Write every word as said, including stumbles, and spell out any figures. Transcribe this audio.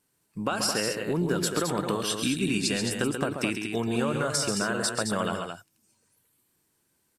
Va ser un dels promotors i dirigents del partit Unió Nacional Espanyola.